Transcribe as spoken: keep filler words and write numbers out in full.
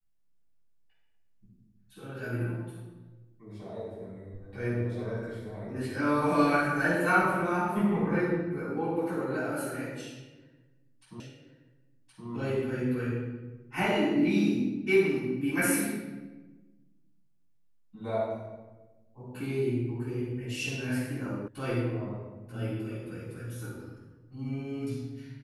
سؤال غبي موت. مش عارف يعني، انت طيب، ما شغلتش دماغك. مش اه انا كنت عايز اعرف في واحد فيهم قريب وول بوتر ولا لا، بس ما لحقتش. مم. طيب طيب طيب، هل ليه ابن بيمثل؟ لا. اوكي اوكي ماشي، شلنا ناس كتير قوي. طيب اه. طيب طيب طيب طيب استنى. مم.